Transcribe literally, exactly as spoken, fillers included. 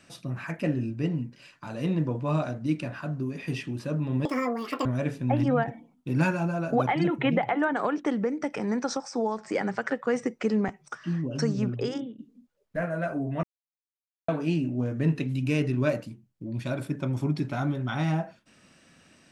اصلا حكى للبنت على ان باباها قد ايه كان حد وحش وساب مامتها وحتى ما عرف ان هي. ايوه، لا لا لا لا، ده وقال كده له كده، كمان. قال له انا قلت لبنتك ان انت شخص واطي، انا فاكره كويس الكلمه. ايوه طيب ايوه. ايه؟ لا لا لا، ومره وايه، وبنتك دي جايه دلوقتي ومش عارف انت المفروض تتعامل معاها